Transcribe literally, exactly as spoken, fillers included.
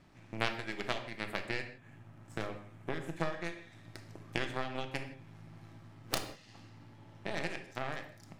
Not that it would help even if I did. So there's the target. There's where I'm looking. Yeah, I hit it. All right.